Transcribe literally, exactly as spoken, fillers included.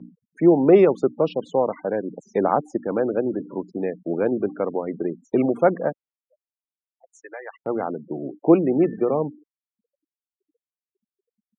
فيهم مية وستاشر سعر حراري بس. العدس كمان غني بالبروتينات وغني بالكربوهيدرات. المفاجأة العدس لا يحتوي على الدهون. كل مية جرام